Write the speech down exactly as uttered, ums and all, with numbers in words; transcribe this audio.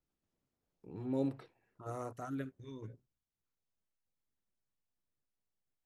ممكن. هتعلم اه.